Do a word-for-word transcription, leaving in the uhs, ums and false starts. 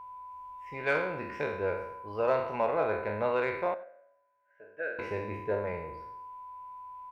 Tilawin deg taddart ẓrant merra dakken Naḍrifa tedda di tallit tamaynut.